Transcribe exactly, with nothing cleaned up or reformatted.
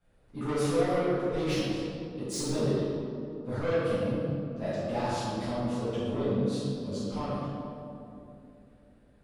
It was rather patient. It submitted. The hurricane, that ghastly conflict of winds, was upon it.